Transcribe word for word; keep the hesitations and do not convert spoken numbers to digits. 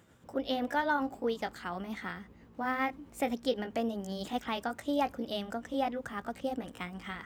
คุณเอมก็ลองคุยกับเขาไหมคะว่าเศรษฐกิจมันเป็นอย่างนี้ใครๆก็เครียดคุณเอมก็เครียดลูกค้าก็เครียดเหมือนกันค่ะ